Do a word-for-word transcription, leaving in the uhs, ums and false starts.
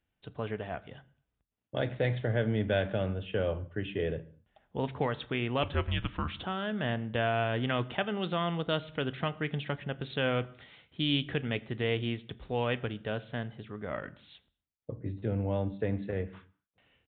It's a pleasure to have you. Mike, thanks for having me back on the show. Appreciate it. Well, of course, we loved having you the first time, and, uh, you know, Kevin was on with us for the trunk reconstruction episode. He couldn't make today. He's deployed, but he does send his regards. Hope he's doing well and staying safe.